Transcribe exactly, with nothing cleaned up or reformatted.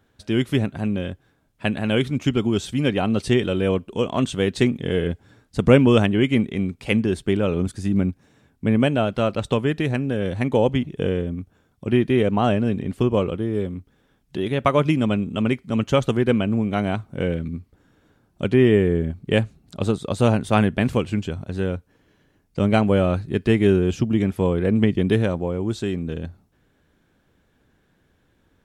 Det er jo ikke, fordi han, han, han, han er jo ikke sådan en type, der går ud og sviner de andre til, eller laver åndssvage ting. Så på den måde er han jo ikke en, en kantet spiller, eller hvad man skal sige, men, men en mand, der, der, der står ved det, han, han går op i, og det, det er meget andet end, end fodbold, og det, det kan jeg bare godt lide, når man, når man, ikke, når man tør stå ved det, man nu engang er. Og det, ja, og så, og så, er han, så er han et mandfolk, synes jeg. Altså, der var en gang, hvor jeg, jeg dækkede Superligaen for et andet medie end det her, hvor jeg udsede en...